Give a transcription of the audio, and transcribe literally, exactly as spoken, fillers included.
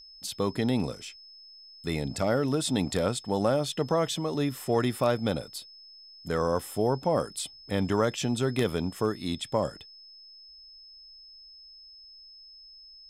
spoke in English. The entire listening test will last approximately forty-five minutes. There are four parts, and directions are given for each part.